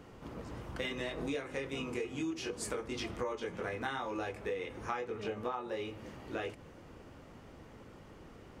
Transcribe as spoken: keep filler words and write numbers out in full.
And uh, we are having a huge strategic project right now, like the Hydrogen Valley, like